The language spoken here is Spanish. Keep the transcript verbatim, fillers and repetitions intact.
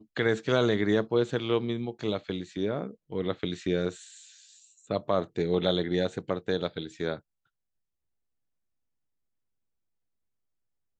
¿Crees que la alegría puede ser lo mismo que la felicidad? ¿O la felicidad es aparte? ¿O la alegría hace parte de la felicidad?